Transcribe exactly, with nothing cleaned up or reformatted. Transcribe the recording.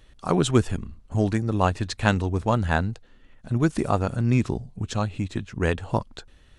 I was with him, holding the lighted candle with one hand, and with the other a needle which I heated red hot.